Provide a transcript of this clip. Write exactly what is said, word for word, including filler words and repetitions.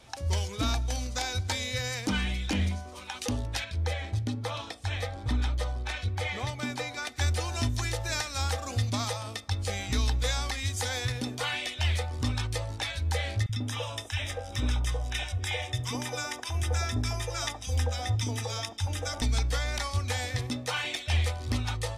Con la punta del pie. Baile con la punta del pie. Goce con la punta del pie. No me digas que tú no fuiste a la rumba. Si yo te avisé. Baile con la punta del pie. Goce con la punta del pie. Con la punta, con la punta, con la punta, con el peroné. Baile con la punta